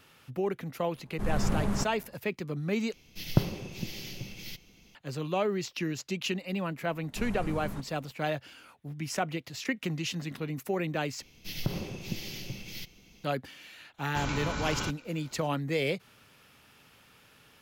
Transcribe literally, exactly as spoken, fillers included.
Border controls to keep our state safe, effective immediately. As a low-risk jurisdiction, anyone travelling to W A from South Australia will be subject to strict conditions, including fourteen days. So um, they're not wasting any time there.